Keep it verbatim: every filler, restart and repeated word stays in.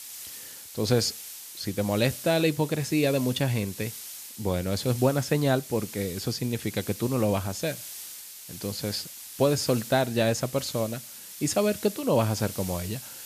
Entonces, si te molesta la hipocresía de mucha gente, bueno, eso es buena señal porque eso significa que tú no lo vas a hacer. Entonces, puedes soltar ya a esa persona y saber que tú no vas a ser como ella.